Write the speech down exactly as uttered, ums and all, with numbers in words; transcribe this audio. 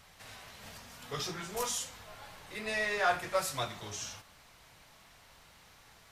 Ο εξοπλισμός είναι αρκετά σημαντικός.